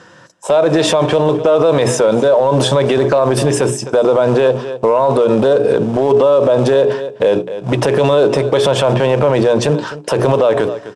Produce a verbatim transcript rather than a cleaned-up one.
Sadece şampiyonluklarda Messi önde. Onun dışında geri kalan bütün istatistiklerde bence Ronaldo önde. Bu da bence bir takımı tek başına şampiyon yapamayacağın için takımı daha kötü.